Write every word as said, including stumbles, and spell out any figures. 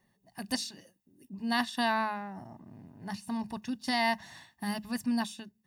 ale też nasza, nasze samopoczucie, powiedzmy nasze